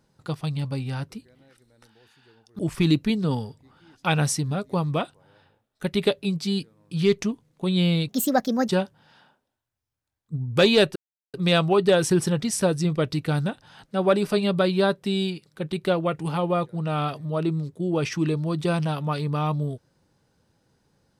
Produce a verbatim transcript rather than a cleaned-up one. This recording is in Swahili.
akafanya baiati. Ufilipino anasema kwamba katika nchi yetu kwenye kisiwa kimoja baiat mia moja thelathini na tisa zimepatikana na walifanya baiati. Katika watu hawa kuna mwalimu mkuu wa shule moja na maimamu